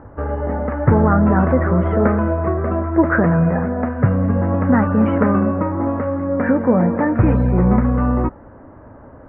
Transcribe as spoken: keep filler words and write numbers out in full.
国王摇着头说，不可能的。那边说，如果将巨石